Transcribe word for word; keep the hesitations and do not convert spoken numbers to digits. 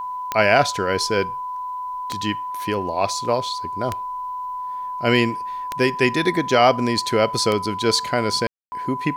I asked her, I said, did you feel lost at all? She's like, no. I mean, they, they did a good job in these two episodes of just kind of saying who people